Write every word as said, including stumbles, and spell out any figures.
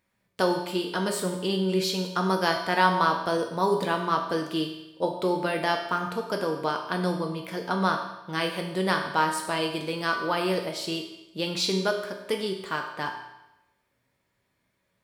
ꯇꯧꯈꯤ ꯑꯃꯁꯨꯡ ꯏꯪ ꯂꯤꯁꯤꯡ ꯑꯃꯒ ꯇꯔꯥꯃꯥꯄꯜ ꯃꯧꯗ꯭ꯔꯥꯃꯥꯄꯜꯒꯤ ꯑꯣꯛꯇꯣꯕꯔꯗ ꯄꯥꯡꯊꯣꯛꯀꯗꯧꯕ ꯑꯅꯧꯕ ꯃꯤꯈꯜ ꯑꯃ ꯉꯥꯏꯍꯟꯗꯨꯅ ꯕꯥꯖꯄꯥꯏꯒꯤ ꯂꯩꯉꯥꯛ ꯋꯥꯌꯦꯜ ꯑꯁꯤ ꯌꯦꯡꯁꯤꯟꯕ ꯈꯛꯇꯒꯤ ꯊꯥꯛꯇ